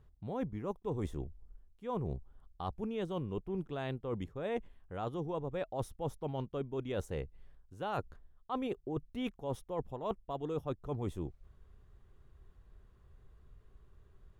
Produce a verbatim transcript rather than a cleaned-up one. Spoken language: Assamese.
মই বিৰক্ত হৈছোঁ কিয়নো আপুনি এজন নতুন ক্লায়েণ্টৰ বিষয়ে ৰাজহুৱাভাৱে অস্পষ্ট মন্তব্য দি আছে যাক আমি অতি কষ্টৰ ফলত পাবলৈ সক্ষম হৈছোঁ।